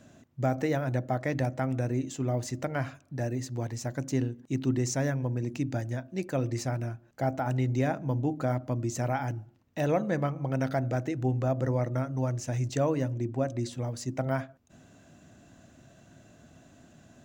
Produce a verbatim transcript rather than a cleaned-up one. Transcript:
Batik yang Anda pakai datang dari Sulawesi Tengah, dari sebuah desa kecil. Itu desa yang memiliki banyak nikel di sana, kata Anindya membuka pembicaraan. Elon memang mengenakan batik bomba berwarna nuansa hijau yang dibuat di Sulawesi Tengah.